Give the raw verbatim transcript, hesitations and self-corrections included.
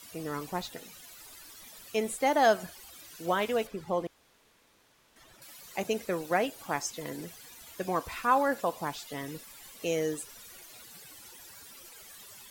asking the wrong question. Instead of, why do I keep holding? I think the right question, the more powerful question is,